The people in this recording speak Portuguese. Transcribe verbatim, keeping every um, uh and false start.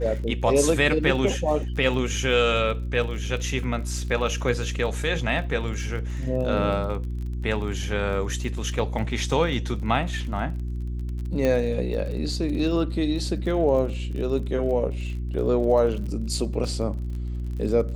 E pode-se ver pelos, pelos, uh, pelos achievements, pelas coisas que ele fez, né? Pelos, uh, pelos uh, os títulos que ele conquistou e tudo mais, não é? Yeah, yeah, yeah. Isso, ele aqui, isso aqui é o auge. Ele aqui é o auge. Ele é o auge de, de superação. Exato.